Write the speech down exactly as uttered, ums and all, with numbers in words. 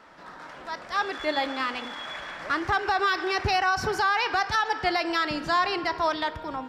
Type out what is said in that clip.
በጣም እድለኛ ነኝ አንተም በማግኘቴ ራሱ ዛሬ በጣም እድለኛ ነኝ ዛሬ እንደተወለድኩ ነው